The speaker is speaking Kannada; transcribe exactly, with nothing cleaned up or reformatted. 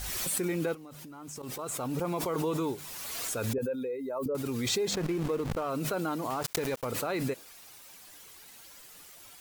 ಸಿಲಿಂಡರ್ ಮತ್ತು ನಾನು ಸ್ವಲ್ಪ ಸಂಭ್ರಮ ಪಡ್ಬೋದು. ಸದ್ಯದಲ್ಲೇ ಯಾವುದಾದ್ರೂ ವಿಶೇಷ ಡೀಲ್ ಬರುತ್ತಾ ಅಂತ ನಾನು ಆಶ್ಚರ್ಯ ಪಡ್ತಾ ಇದ್ದೆ.